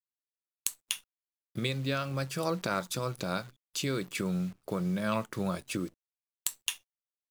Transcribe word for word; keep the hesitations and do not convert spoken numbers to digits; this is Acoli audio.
Min dyang macol tar col tar tye ocung kun neno tung acuc.